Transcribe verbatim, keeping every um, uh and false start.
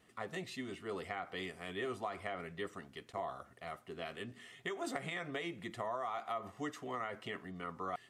I think she was really happy, and it was like having a different guitar after that. And it was a handmade guitar, I, of which one I can't remember.